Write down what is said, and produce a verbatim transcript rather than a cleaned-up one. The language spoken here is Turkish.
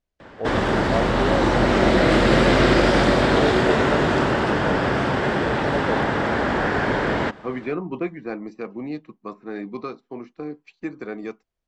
Tabii canım, bu da güzel mesela, bu niye tutmasın, hani bu da sonuçta fikirdir hani, yat